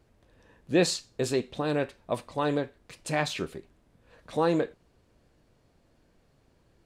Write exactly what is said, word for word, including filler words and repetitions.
This is a planet of climate catastrophe. Climate